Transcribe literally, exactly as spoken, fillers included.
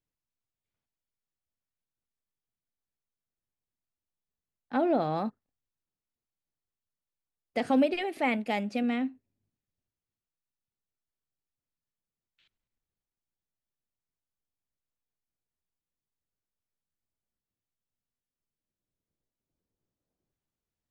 เอ้าเหรอแต่เขาไม่ได้เป็นแฟนกันใช่ไหม